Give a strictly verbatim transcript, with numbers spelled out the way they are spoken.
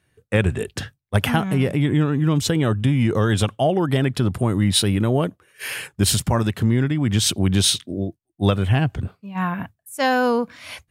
edit it? Like how, mm-hmm. you, you know, you know what I'm saying? Or do you, or is it all organic to the point where you say, you know what, this is part of the community. We just, we just let it happen. Yeah. So